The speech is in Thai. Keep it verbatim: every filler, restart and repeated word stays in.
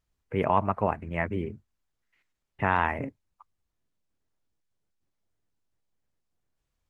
เพย์ออฟมาก่อนอย่างเงี้ยพี่ใช่